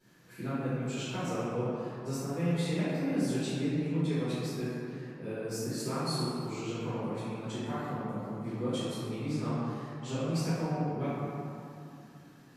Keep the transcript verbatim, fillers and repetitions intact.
Chwila nawet mi przeszkadza, bo zastanawiałem się, jak to jest, że ci jedni ludzie właśnie z tych, z tych slumsów, którzy rzekomo właśnie inaczej pachną, taką wilgocią, sumilizną, że oni z taką